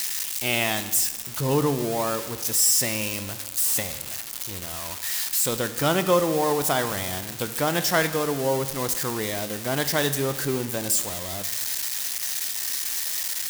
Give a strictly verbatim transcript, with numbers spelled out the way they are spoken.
and go to war with the same thing, you know. So they're going to go to war with Iran. They're going to try to go to war with North Korea. They're going to try to do a coup in Venezuela.